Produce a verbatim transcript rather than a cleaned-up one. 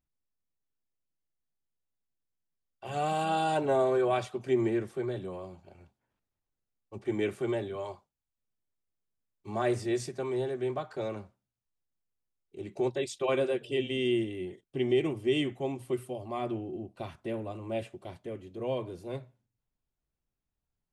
Ah, não, eu acho que o primeiro foi melhor, cara. O primeiro foi melhor. Mas esse também ele é bem bacana. Ele conta a história daquele. Primeiro veio como foi formado o o cartel lá no México, o cartel de drogas, né?